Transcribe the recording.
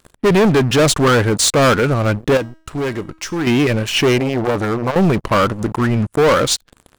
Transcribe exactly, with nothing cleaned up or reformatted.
It ended just where it had started, on a dead twig of a tree in a shady, rather lonely part of the Green Forest,